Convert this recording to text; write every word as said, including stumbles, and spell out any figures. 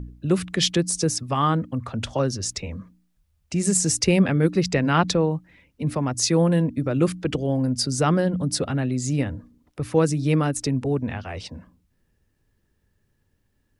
luftgestütztes Warn- und Kontrollsystem. Dieses System ermöglicht der NATO, Informationen über Luftbedrohungen zu sammeln und zu analysieren, bevor sie jemals den Boden erreichen.